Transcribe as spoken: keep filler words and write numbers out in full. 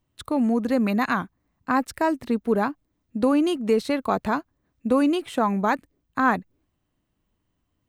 ᱠᱚ ᱢᱩᱫᱽᱨᱮ ᱢᱮᱱᱟᱜᱼᱟ ᱟᱡᱠᱟᱞ ᱛᱨᱤᱯᱩᱨᱟ, ᱫᱚᱭᱱᱤᱠ ᱫᱮᱥᱮᱨ ᱠᱚᱛᱷᱟ, ᱫᱚᱭᱱᱤᱠ ᱥᱚᱝᱵᱟᱫ ᱟᱨ